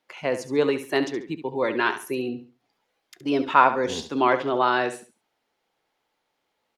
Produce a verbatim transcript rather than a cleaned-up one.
has really centered people who are not seen, the impoverished, the marginalized.